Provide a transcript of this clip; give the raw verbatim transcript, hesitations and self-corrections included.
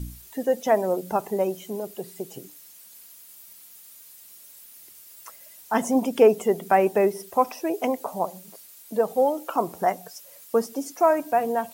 to the general population of the city. As indicated by both pottery and coins, the whole complex was destroyed by natural